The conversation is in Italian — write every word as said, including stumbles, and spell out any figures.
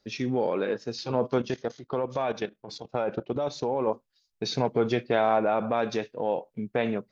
se ci vuole. Se sono progetti a piccolo budget posso fare tutto da solo, se sono progetti a, a budget o impegno